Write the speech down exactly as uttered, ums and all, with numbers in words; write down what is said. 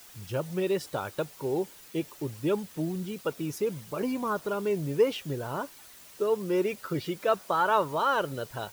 जब मेरे स्टार्टअप को एक उद्यम पूंजीपति से बड़ी मात्रा में निवेश मिला, तो मेरी खुशी का पारावार न था।